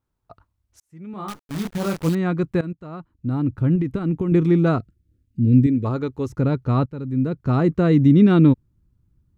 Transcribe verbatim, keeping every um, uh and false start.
Cinema ಈ ಥರ ಕೊನೆಯಾಗುತ್ತೆ ಅಂತ ನಾನ್ ಖಂಡಿತ ಅನ್ಕೊಂಡಿರ್ಲಿಲ್ಲ. ಮುಂದಿನ್ ಭಾಗಕ್ಕೋಸ್ಕರ ಕಾತರದಿಂದ ಕಾಯ್ತಾ ಇದ್ದೀನಿ ನಾನು.